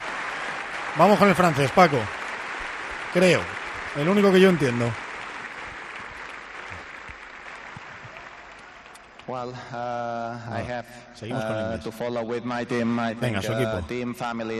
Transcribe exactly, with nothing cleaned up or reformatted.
Vamos con el francés, Paco. Creo. El único que yo entiendo. Well, uh, I have uh, to follow with my team. I think, Venga, su equipo. Uh, team, family.